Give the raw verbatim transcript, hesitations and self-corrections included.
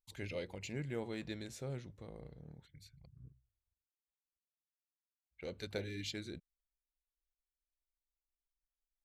Est-ce que j'aurais continué de lui envoyer des messages ou pas? euh, je ne sais pas. J'aurais peut-être allé chez elle.